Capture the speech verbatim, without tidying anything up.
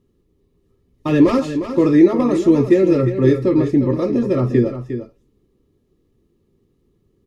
Además, coordinaba las subvenciones de los proyectos más importantes de la ciudad.